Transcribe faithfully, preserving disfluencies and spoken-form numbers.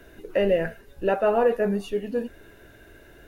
L R : La parole est à Monsieur Ludovic.